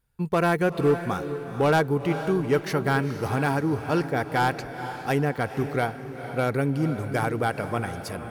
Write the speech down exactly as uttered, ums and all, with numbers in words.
परम्परागत रूपमा, बडागुटिट्टू यक्षगान गहनाहरू हल्का काठ, ऐनाका टुक्रा र रङ्गीन ढुङ्गाहरूबाट बनाइन्छन्।